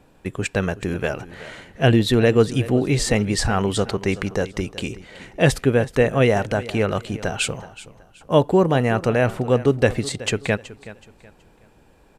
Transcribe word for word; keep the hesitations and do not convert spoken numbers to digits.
temetővel. Előzőleg az ivó- és szennyvízhálózatot építették ki. Ezt követte a járdák kialakítása. A kormány által elfogadott deficitcsökkentés